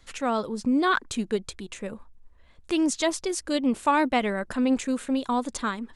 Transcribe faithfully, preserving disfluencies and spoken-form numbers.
After all, it was not too good to be true. Things just as good and far better are coming true for me all the time.